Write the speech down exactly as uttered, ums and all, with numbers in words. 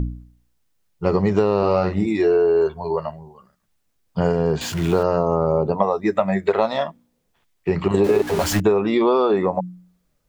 La comida aquí es muy buena, muy buena. Es la llamada dieta mediterránea, que incluye el aceite de oliva y como